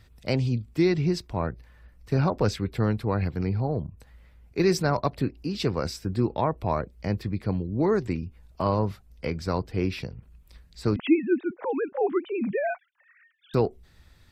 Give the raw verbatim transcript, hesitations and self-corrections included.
and He did His part to help us return to our heavenly home. It is now up to each of us to do our part and to become worthy of exaltation. So Jesus' atonement overcame death. So